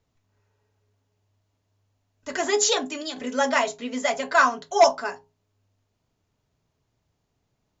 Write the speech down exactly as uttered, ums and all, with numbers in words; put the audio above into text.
Так а зачем ты мне предлагаешь привязать аккаунт okko?